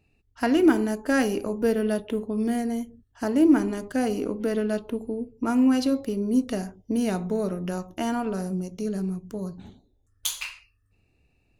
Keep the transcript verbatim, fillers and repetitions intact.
Halima Nakai obedo latuko mene Halima Nakai obedo latuko ma ngweco pi mita mia aboro dok en oloyo medali mapol